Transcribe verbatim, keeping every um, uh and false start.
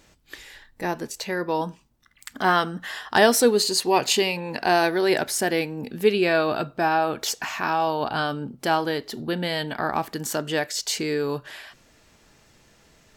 God, that's terrible. Um, I also was just watching a really upsetting video about how um, Dalit women are often subject to